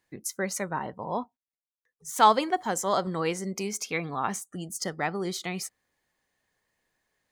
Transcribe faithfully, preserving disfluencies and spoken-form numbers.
for survival. Solving the puzzle of noise-induced hearing loss leads to revolutionary